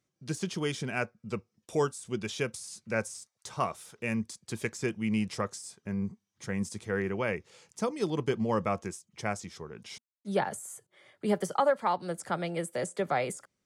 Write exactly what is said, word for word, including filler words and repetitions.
the situation at the ports with the ships, that's tough. And to fix it, we need trucks and trains to carry it away. Tell me a little bit more about this chassis shortage. Yes. We have this other problem that's coming is this device